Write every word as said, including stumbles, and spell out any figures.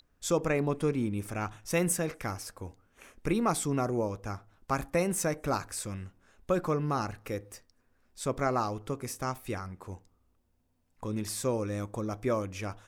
sopra i motorini fra, senza il casco. Prima su una ruota, partenza e clacson, poi col market, sopra l'auto che sta a fianco. Con il sole o con la pioggia,